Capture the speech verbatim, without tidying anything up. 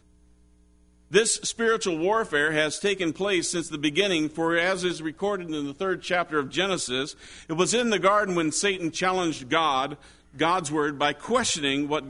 This spiritual warfare has taken place since the beginning, for as is recorded in the third chapter of Genesis, it was in the garden when Satan challenged God, God's word, by questioning what